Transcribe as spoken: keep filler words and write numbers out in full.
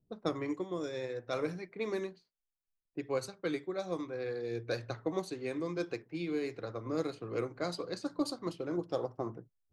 pues, también como de, tal vez de crímenes, tipo esas películas donde te estás como siguiendo a un detective y tratando de resolver un caso. Esas cosas me suelen gustar bastante.